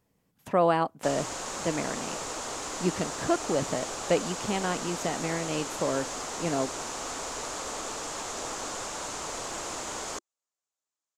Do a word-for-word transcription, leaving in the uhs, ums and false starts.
throw out the, the marinade. You can cook with it, but you cannot use that marinade for, you know,